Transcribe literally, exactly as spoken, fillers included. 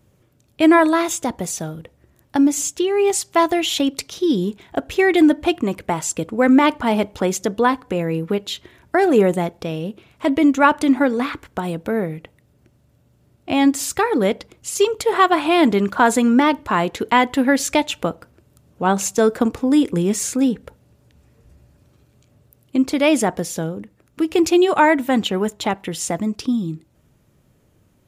In our last episode, a mysterious feather-shaped key appeared in the picnic basket where Magpie had placed a blackberry which, earlier that day, had been dropped in her lap by a bird. And Scarlet seemed to have a hand in causing Magpie to add to her sketchbook, while still completely asleep. In today's episode, we continue our adventure with Chapter seventeen.